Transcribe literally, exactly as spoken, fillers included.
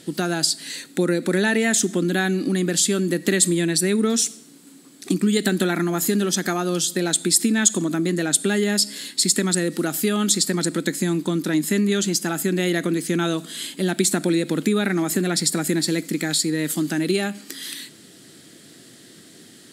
ejecutadas por, por el área supondrán una inversión de tres millones de euros. Incluye tanto la renovación de los acabados de las piscinas como también de las playas, sistemas de depuración, sistemas de protección contra incendios, instalación de aire acondicionado en la pista polideportiva, renovación de las instalaciones eléctricas y de fontanería.